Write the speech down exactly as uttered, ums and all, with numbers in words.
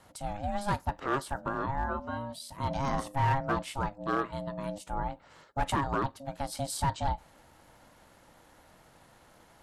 to use like the Pastor Mario moves, and it is very much like not in the main story, which I liked because he's such a